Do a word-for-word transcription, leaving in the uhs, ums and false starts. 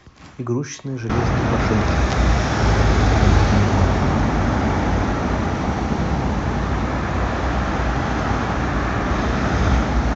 игрушечные железные машинки